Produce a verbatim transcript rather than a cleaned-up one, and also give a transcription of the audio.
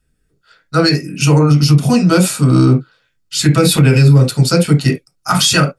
Non, mais genre, je, je prends une meuf, euh, je sais pas, sur les réseaux, un truc comme ça, tu vois, qui est archi